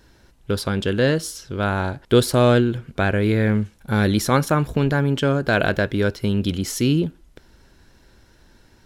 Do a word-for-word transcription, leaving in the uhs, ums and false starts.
لس آنجلس و دو سال برای لیسانسم خوندم اینجا در ادبیات انگلیسی.